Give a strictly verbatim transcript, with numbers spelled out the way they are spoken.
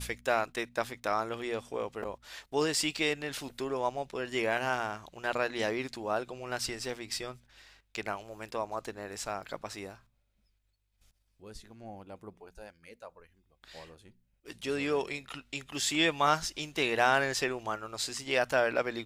afectaban, te, te afectaban los videojuegos, pero vos decís que en el futuro vamos a poder llegar a una realidad virtual como en la ciencia ficción, que en algún momento vamos a tener esa capacidad. Puedo decir como la propuesta de Meta, por ejemplo, o algo así. Yo digo, Sobre... inclu- inclusive más integrada en el ser humano. No sé si llegaste a ver la película